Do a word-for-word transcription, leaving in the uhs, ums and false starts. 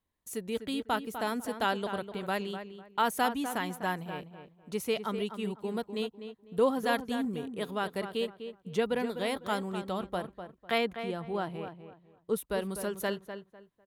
صدیقی پاکستان سے تعلق رکھنے والی اعصابی سائنسدان ہے جسے امریکی حکومت نے دو ہزار تین میں اغوا کرکے جبراً غیر قانونی طور پر قید کیا ہوا ہے اس پر مسلسل